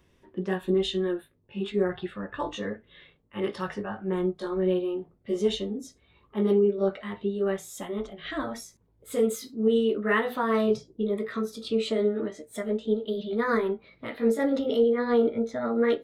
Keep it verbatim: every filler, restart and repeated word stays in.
the definition of patriarchy for a culture, and it talks about men dominating positions. And then we look at the U S Senate and House. Since we ratified, you know, the Constitution, was it seventeen eighty-nine, that from seventeen eighty-nine until